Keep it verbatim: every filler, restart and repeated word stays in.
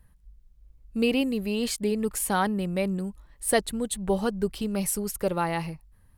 ਮੇਰੇ ਨਿਵੇਸ਼ ਦੇ ਨੁਕਸਾਨ ਨੇ ਮੈਨੂੰ ਸੱਚਮੁੱਚ ਬਹੁਤ ਦੁਖੀ ਮਹਿਸੂਸ ਕਰਵਾਇਆ ਹੈ।